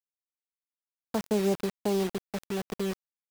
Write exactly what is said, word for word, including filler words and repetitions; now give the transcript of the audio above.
посоветуй что нибудь посмотреть